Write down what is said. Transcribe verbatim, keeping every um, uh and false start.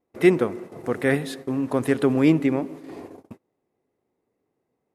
distinto, porque es un concierto muy íntimo,